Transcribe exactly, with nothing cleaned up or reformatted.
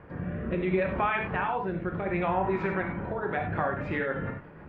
And you get five thousand for collecting all these different quarterback cards here.